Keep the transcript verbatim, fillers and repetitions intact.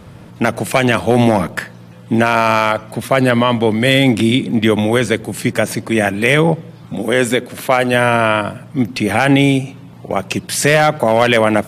na kufanya homework na kufanya mambo mengi ndio muweze kufika siku ya leo, muweze kufanya mtihani wa KIPSEA kwa wale wana